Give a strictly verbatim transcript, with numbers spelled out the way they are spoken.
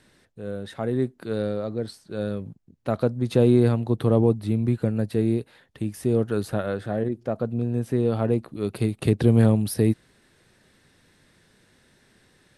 अ, शारीरिक अ, अगर स- अ, ताकत भी चाहिए हमको, थोड़ा बहुत जिम भी करना चाहिए ठीक से। और शा- शारीरिक ताकत मिलने से हर एक खे, क्षेत्र में हम सही